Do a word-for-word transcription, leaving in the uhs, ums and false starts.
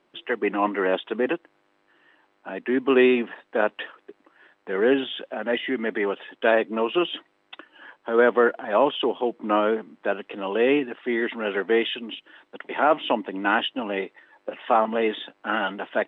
are being underestimated. I do believe that there is an issue maybe with diagnosis. However, I also hope now that it can allay the fears and reservations that we have something nationally that families and affected